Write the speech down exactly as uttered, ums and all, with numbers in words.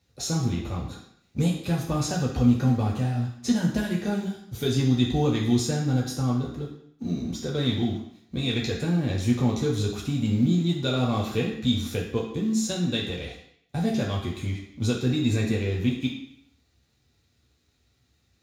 sans vous les prendre. Mais quand vous pensez à votre premier compte bancaire, tu sais, dans le temps à l'école, vous faisiez vos dépôts avec vos scènes dans la petite enveloppe, là. Hum, c'était bien beau. Mais avec le temps, ce vieux compte-là vous a coûté des milliers de dollars en frais, puis vous ne faites pas une scène d'intérêt. Avec la Banque Q, vous obtenez des intérêts élevés et